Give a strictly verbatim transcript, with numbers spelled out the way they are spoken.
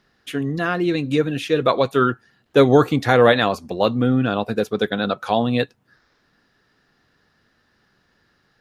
You're not even giving a shit about what their the working title right now is. Blood Moon. I don't think that's what they're going to end up calling it.